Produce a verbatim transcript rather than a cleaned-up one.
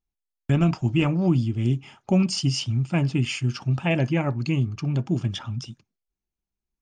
人们普遍误以为宫崎勤犯罪时重拍了第二部电影中的部分场景。